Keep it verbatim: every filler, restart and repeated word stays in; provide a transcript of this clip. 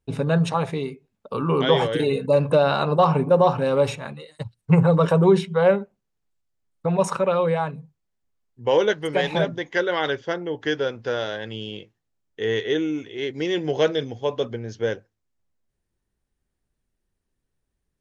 الفنان مش عارف ايه، اقول له ايوه لوحة ايوه. ايه ده؟ انت انا ظهري ده ظهري يا باشا يعني. ما خدوش فاهم. كان مسخره قوي يعني. بقول لك، بس بما كان اننا حلو. بنتكلم عن الفن وكده، انت يعني ايه إيه ال- إيه- مين المغني المفضل بالنسبه لك؟